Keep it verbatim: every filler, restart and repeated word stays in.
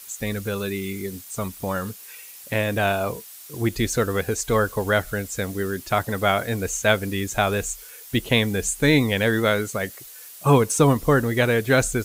sustainability in some form. And uh, we do sort of a historical reference, and we were talking about in the seventies how this became this thing, and everybody was like, oh, it's so important, we got to address this